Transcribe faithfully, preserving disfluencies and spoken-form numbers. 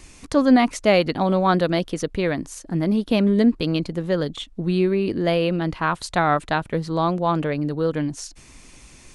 Till the next day did Onawandah make his appearance, and then he came limping into the village, weary, lame, and half-starved after his long wandering in the wilderness.